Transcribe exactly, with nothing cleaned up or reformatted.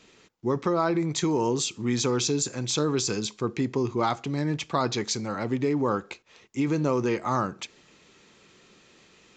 We're providing tools, resources, and services for people who have to manage projects in their everyday work, even though they aren't